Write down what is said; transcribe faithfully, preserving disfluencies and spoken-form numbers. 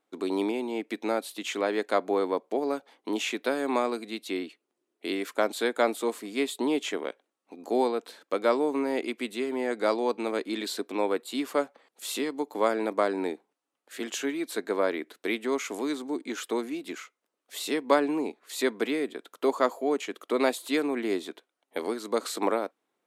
бы не менее пятнадцати человек обоего пола, не считая малых детей. И в конце концов есть нечего. Голод, поголовная эпидемия голодного или сыпного тифа, все буквально больны. Фельдшерица говорит: придешь в избу и что видишь? Все больны, все бредят, кто хохочет, кто на стену лезет. В избах смрад.